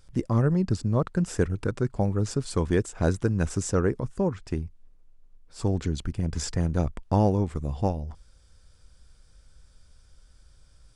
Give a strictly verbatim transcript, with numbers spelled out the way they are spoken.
The army does not consider that the Congress of Soviets has the necessary authority. Soldiers began to stand up all over the hall.